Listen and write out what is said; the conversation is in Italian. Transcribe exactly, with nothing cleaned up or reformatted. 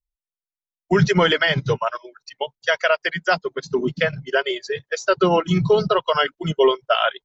Ultimo elemento, ma non ultimo, che ha caratterizzato questo weekend milanese è stato l'incontro con alcuni volontari.